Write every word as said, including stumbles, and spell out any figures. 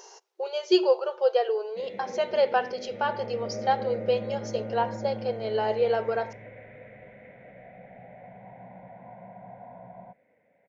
Un esiguo gruppo di alunni ha sempre partecipato e dimostrato impegno sia in classe che nella rielaborazione